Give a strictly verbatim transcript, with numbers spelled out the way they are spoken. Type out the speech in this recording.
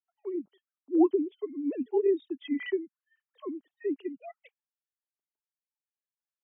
Wait, wardens from a mental institution come to take him back.